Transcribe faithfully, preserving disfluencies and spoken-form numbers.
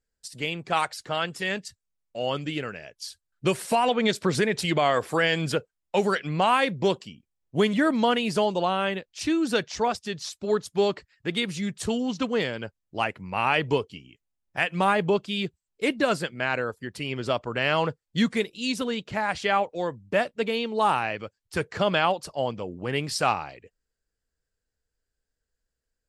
Gamecocks content on the internet. The following is presented to you by our friends over at MyBookie. When your money's on the line, choose a trusted sports book that gives you tools to win, like MyBookie. At MyBookie, it doesn't matter if your team is up or down. You can easily cash out or bet the game live to come out on the winning side.